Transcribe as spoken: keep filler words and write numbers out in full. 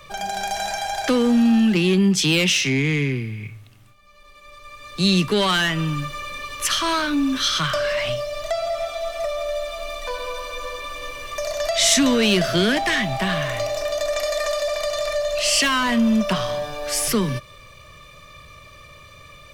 东临碣石，以观沧海。水河淡淡，山岛送。